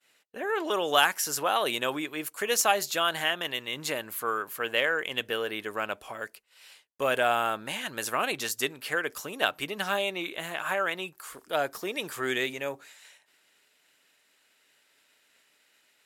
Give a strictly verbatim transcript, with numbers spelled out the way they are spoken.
They're a little lax as well. You know, we, we've criticized John Hammond and InGen for, for their inability to run a park. But, uh, man, Masrani just didn't care to clean up. He didn't hire any, hire any uh, cleaning crew to, you know,